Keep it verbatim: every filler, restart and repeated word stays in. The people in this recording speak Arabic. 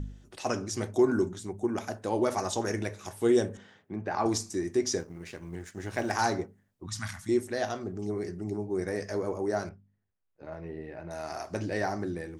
بتحرك جسمك كله، جسمك كله حتى هو واقف على صابع رجلك حرفيا، ان انت عاوز ت- تكسب، مش مش مش مخلي حاجه، وجسمك خفيف. لا يا عم، البينج البينج بونج رايق قوي قوي قوي يعني. يعني انا بدل اي عامل